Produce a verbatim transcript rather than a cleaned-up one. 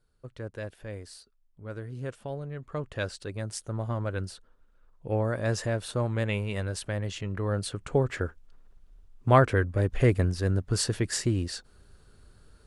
looked at that face, whether he had fallen in protest against the Mohammedans, or, as have so many, in a Spanish endurance of torture, martyred by pagans in the Pacific seas.